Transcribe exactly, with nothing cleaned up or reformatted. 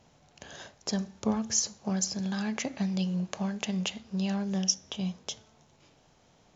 The box was large and important near the stage.